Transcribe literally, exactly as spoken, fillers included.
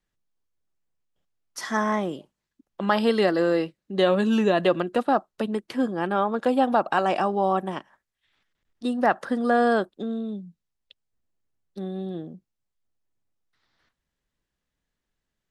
ใช่ไม่ให้เหลือเลยเดี๋ยวเหลือเดี๋ยวมันก็แบบไปนึกถึงอะเนาะมันก็ยังแบบอะไรอาวรณ์อะยิ่งแบบเพิ่งเลิกอืมอืม